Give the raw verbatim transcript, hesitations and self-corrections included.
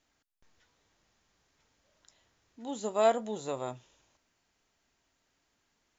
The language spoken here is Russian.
бузова арбузова